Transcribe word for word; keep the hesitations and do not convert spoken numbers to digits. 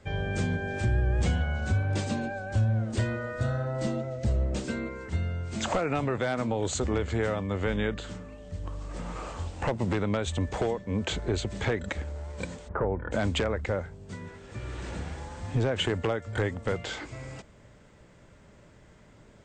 There's quite a number of animals that live here on the vineyard. Probably the most important is a pig called Angelica. He's actually a bloke pig, but